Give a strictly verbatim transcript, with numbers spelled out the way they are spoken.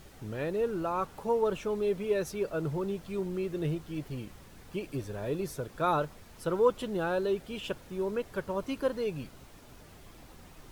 मैंने लाखों वर्षों में भी ऐसी अनहोनी की उम्मीद नहीं की थी कि इजरायली सरकार सर्वोच्च न्यायालय की शक्तियों में कटौती कर देगी।